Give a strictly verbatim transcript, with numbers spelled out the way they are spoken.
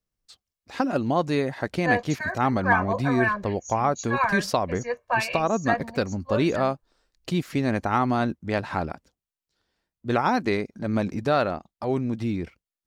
الحلقة الماضية حكينا كيف نتعامل مع مدير توقعاته كتير صعبة، واستعرضنا أكتر من طريقة كيف فينا نتعامل بهالحالات. بالعادة لما الإدارة أو المدير